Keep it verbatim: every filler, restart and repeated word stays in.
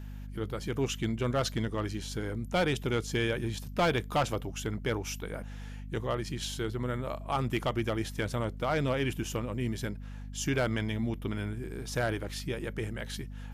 ja Ruskin, John Ruskin, joka oli siis taidehistorioitsija ja, ja siis taidekasvatuksen perustaja, joka oli siis semmoinen antikapitalisti ja sanoi, että ainoa edistys on, on ihmisen sydämen niin muuttuminen sääliväksi ja, ja pehmeäksi.